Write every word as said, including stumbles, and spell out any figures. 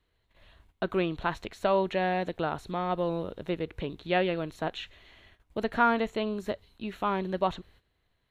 A green plastic soldier, the glass marble, a vivid pink yo-yo and such, were the kind of things that you find in the bottom